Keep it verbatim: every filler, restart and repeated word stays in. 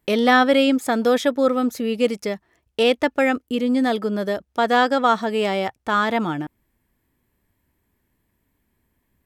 എല്ലാവരെയും സന്തോഷപൂർവ്വം സ്വീകരിച്ച് ഏത്തപ്പഴം ഇരിഞ്ഞു നൽകുന്നത് പതാകവാഹകയായ താരമാണ്